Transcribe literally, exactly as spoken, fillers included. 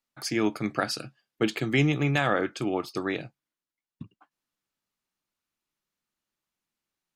axial compressor, which conveniently narrowed towards the rear.